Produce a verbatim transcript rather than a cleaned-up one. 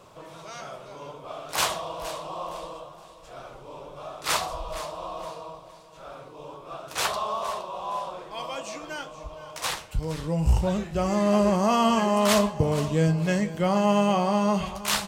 تو رو خدا با یه نگاه